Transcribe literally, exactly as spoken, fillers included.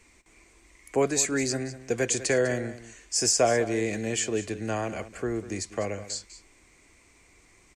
For this reason, the Vegetarian Society initially did not approve these products.